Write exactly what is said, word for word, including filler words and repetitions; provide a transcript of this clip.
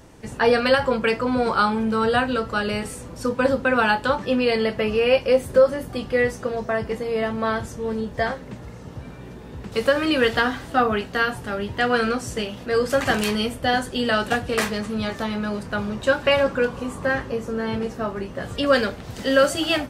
Allá me la compré como a un dólar, lo cual es súper súper barato. Y miren, le pegué estos stickers como para que se viera más bonita. Esta es mi libreta favorita hasta ahorita. Bueno, no sé, me gustan también estas. Y la otra que les voy a enseñar también me gusta mucho, pero creo que esta es una de mis favoritas. Y bueno, lo siguiente